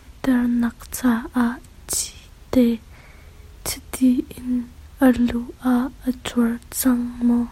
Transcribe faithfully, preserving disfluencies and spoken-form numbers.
Ternak caah chite chiti in a luh ah a cuar cang maw?